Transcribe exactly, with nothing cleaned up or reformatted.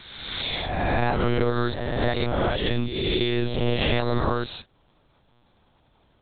Hamburger's second question is Hamburger's.